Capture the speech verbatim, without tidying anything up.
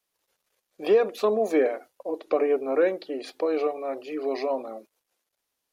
— Wiem, co mówię! — odparł jednoręki i spojrzał na dziwożonę.